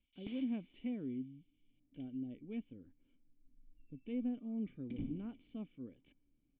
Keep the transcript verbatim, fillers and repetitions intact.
I would have tarried that night with her, but they that owned her would not suffer it.